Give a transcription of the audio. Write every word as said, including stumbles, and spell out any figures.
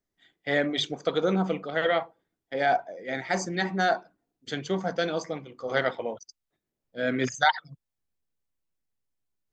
هي مش مفتقدينها في القاهرة. هي يعني حاسس إن إحنا مش هنشوفها تاني أصلا في القاهرة خلاص. آه، مش زحمة.